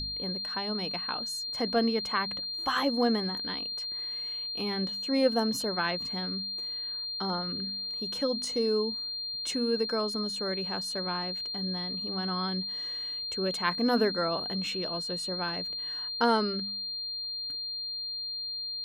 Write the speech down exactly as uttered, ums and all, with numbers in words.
in the Chi Omega house. Ted Bundy attacked five women that night, and three of them survived him. Um, he killed two. Two of the girls in the sorority house survived, and then he went on to attack another girl, and she also survived. Um,